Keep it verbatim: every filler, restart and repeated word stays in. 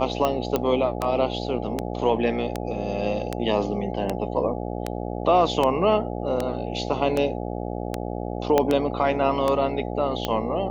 başlangıçta böyle araştırdım. Problemi e, yazdım internete falan. Daha sonra e, işte hani problemin kaynağını öğrendikten sonra